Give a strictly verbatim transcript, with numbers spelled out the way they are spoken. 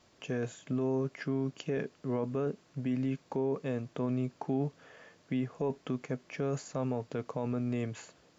as Loh Choo Kiat Robert Billy Koh and Tony Khoo we hope to capture some of the common names